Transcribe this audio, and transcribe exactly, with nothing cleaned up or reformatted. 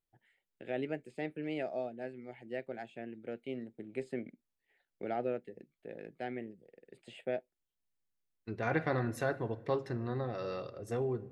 غالبا تسعين في المية اه لازم الواحد ياكل عشان البروتين اللي في الجسم والعضلة ت- ت- تعمل استشفاء. انت عارف انا من ساعة ما بطلت ان انا آه، ازود